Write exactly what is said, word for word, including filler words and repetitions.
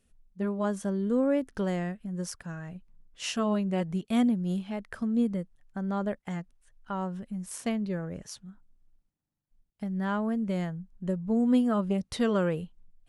There was a lurid glare in the sky, showing that the enemy had committed another act of incendiarism. And now and then the booming of artillery